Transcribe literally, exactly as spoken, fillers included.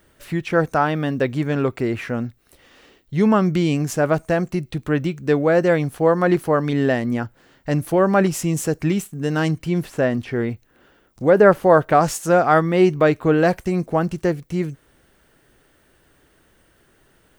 future time and a given location. Human beings have attempted to predict the weather informally for millennia, and formally since at least the nineteenth century. Weather forecasts are made by collecting quantitative